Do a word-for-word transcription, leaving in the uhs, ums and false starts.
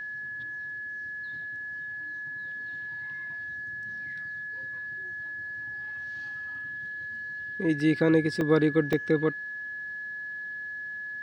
এই যে এখানে কিছু বাড়িঘর দেখতে পাচ্ছি।